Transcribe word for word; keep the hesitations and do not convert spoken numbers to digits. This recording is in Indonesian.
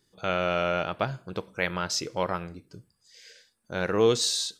uh, apa untuk kremasi orang gitu. Terus